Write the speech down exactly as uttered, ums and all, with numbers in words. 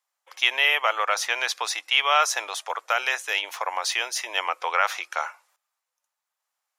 Tiene valoraciones positivas en los portales de información cinematográfica.